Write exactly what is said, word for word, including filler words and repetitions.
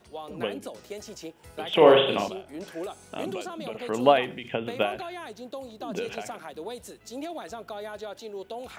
往南走，天气晴，来看云图了。云图上面我们可以注意到，北方高压已经东移到接近上海的位置，今天晚上高压就要进入东海。